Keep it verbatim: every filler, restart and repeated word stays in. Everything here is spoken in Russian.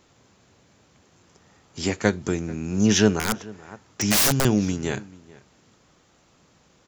я как бы не женат, ты имя у меня